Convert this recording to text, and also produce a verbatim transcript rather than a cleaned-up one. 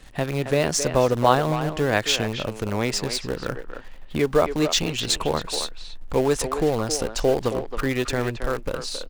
Having advanced about a mile in the direction of the Nueces River, he abruptly changed his course, but with a coolness that told of a predetermined purpose.